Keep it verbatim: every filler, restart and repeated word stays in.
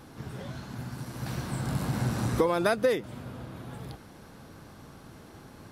Comandante.